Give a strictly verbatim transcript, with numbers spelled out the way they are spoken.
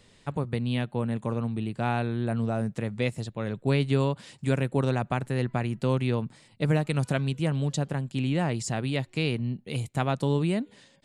pues venía con el cordón umbilical anudado en tres veces por el cuello. Yo recuerdo la parte del paritorio, es verdad que nos transmitían mucha tranquilidad y sabías que estaba todo bien,